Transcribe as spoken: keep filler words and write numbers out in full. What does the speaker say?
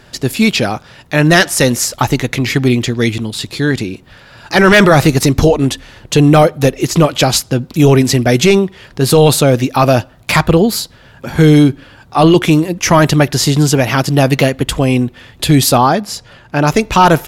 to the future, and in that sense, I think are contributing to regional security. And remember, I think it's important to note that it's not just the, the audience in Beijing, there's also the other capitals who are looking at trying to make decisions about how to navigate between two sides. And I think part of